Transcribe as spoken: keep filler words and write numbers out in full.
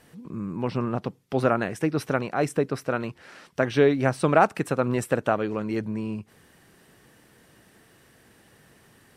možno na to pozerané aj z tejto strany, aj z tejto strany. Takže ja som rád, keď sa tam nestretávajú len jedni